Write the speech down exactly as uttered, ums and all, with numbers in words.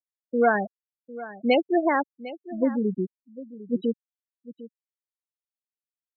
Right. Right. Next we have Next we have visibility, visibility, which is which is